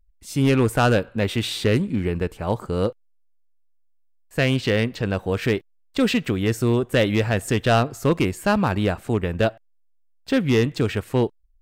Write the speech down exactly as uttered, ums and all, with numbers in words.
新耶路撒冷乃是神与人的调和。三一神成了活水，就是主耶稣在约翰四章所给撒玛利亚妇人的，这原就是父，